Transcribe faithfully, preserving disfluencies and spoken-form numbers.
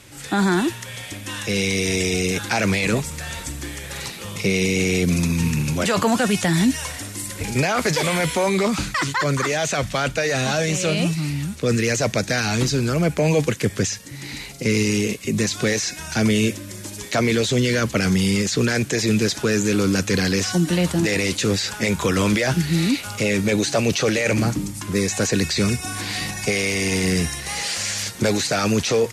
Ajá. Eh, armero. Eh, bueno. ¿Yo como capitán? No, pues yo no me pongo. Pondría a Zapata y a Davinson. Okay. Pondría a Zapata y a Davinson. Yo no me pongo porque pues eh, después a mí Camilo Zúñiga para mí es un antes y un después de los laterales completo derechos en Colombia. Uh-huh. Eh, me gusta mucho Lerma de esta selección. Eh, me gustaba mucho